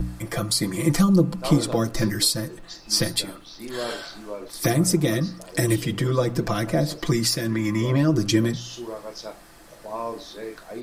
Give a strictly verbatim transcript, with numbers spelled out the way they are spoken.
and come see me. And tell them the Keys Bartender sent, sent you. Thanks again. And if you do like the podcast, please send me an email to Jim at